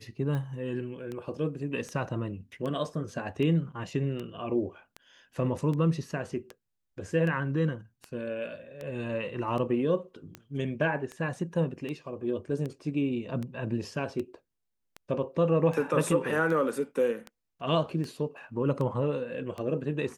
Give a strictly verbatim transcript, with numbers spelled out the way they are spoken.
كده الم- المحاضرات بتبدأ الساعة تمانية وأنا أصلا ساعتين عشان أروح، فالمفروض بمشي الساعة ستة. بس احنا عندنا في آه، العربيات من بعد الساعة ستة ما بتلاقيش عربيات، لازم تيجي قبل قبل الساعة ستة، فبضطر أروح ستة الصبح راكب. يعني ولا ستة ايه؟ اه اكيد الصبح، بقول لك المحاضرات المحاضرات بتبدأ